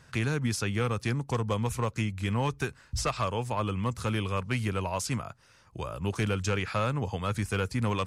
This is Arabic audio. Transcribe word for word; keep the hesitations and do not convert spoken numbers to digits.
انقلاب سيارة قرب مفرق جينوت سحروف على المدخل الغربي للعاصمة. ونقل الجريحان وهما في الثلاثين والأربعين